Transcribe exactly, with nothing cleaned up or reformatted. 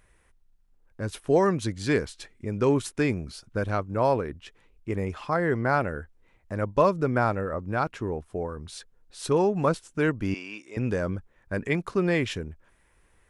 As forms exist in those things that have knowledge in a higher manner and above the manner of natural forms, so must there be in them an inclination